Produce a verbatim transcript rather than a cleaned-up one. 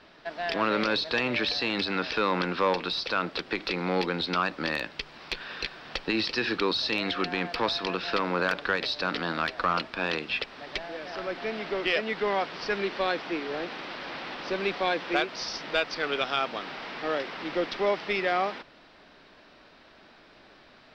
One of the most dangerous scenes in the film involved a stunt depicting Morgan's nightmare. These difficult scenes would be impossible to film without great stuntmen like Grant Page. Yeah, so like then you go, yeah. then you go off seventy-five feet, right? seventy-five feet. That's that's gonna be the hard one. All right, you go twelve feet out.